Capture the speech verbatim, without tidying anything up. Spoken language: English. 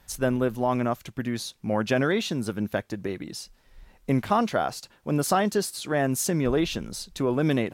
then live long enough to produce more generations of infected babies. In contrast, when the scientists ran simulations to eliminate